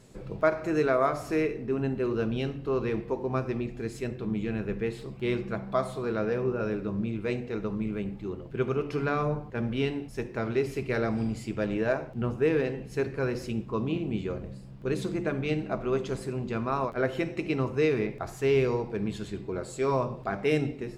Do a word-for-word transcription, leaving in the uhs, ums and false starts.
Parte de la base de un endeudamiento de un poco más de mil trescientos millones de pesos, que es el traspaso de la deuda del dos mil veinte al dos mil veintiuno. Pero por otro lado, también se establece que a la municipalidad nos deben cerca de cinco mil millones. Por eso que también aprovecho a hacer un llamado a la gente que nos debe aseo, permiso de circulación, patentes,